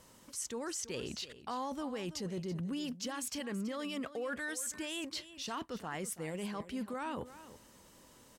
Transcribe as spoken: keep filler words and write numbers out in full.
store stage, all the way to the did we just hit a million orders stage. Shopify's there to help you grow.